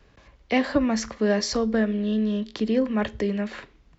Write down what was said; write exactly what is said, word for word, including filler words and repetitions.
эхо москвы особое мнение кирилл мартынов